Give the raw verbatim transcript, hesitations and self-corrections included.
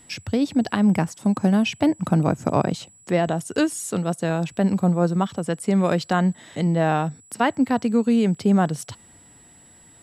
spreche ich mit einem Gast vom Kölner Spendenkonvoi für euch. Wer das ist und was der Spendenkonvoi so macht, das erzählen wir euch dann in der zweiten Kategorie im Thema des Tages.